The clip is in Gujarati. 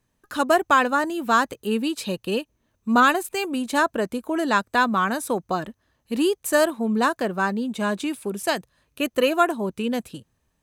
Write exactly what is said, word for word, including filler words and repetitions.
ખબર પાડવાની વાત એવી છે કે, માણસને બીજા પ્રતિકૂળ લાગતા માણસો પર રીતસર હુમલા કરવાની ઝાઝી ફુરસદ કે ત્રેવડ હોતી નથી.